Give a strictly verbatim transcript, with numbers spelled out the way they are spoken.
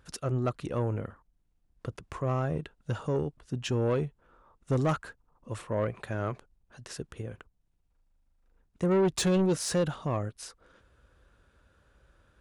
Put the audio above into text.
of its unlucky owner, but the pride, the hope, the joy, the luck of Roaring Camp had disappeared. They were returned with sad hearts,